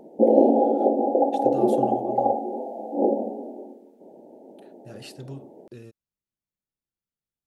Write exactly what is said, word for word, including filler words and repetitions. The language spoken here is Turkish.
İşte daha sonra babadan ya işte bu e,